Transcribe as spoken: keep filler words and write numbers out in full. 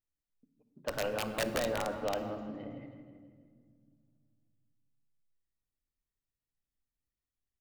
だから頑張りたいなとはありますね。